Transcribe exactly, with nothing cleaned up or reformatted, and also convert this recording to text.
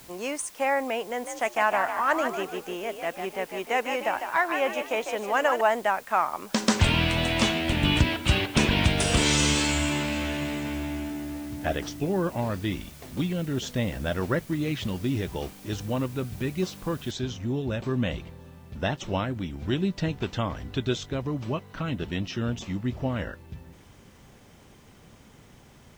Use, care, and maintenance. Check out our awning D V D at w w w dot r v education one oh one dot com. At Explorer R V, we understand that a recreational vehicle is one of the biggest purchases you'll ever make. That's why we really take the time to discover what kind of insurance you require.